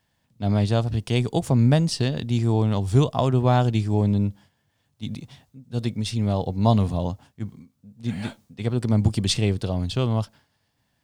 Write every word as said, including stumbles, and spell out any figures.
naar mijzelf heb gekregen. Ook van mensen die gewoon al veel ouder waren, die gewoon een... Die, die, dat ik misschien wel op mannen val. Die, die, ik heb het ook in mijn boekje beschreven trouwens. Hoor, maar